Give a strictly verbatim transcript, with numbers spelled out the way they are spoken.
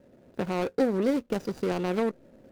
har olika sociala roller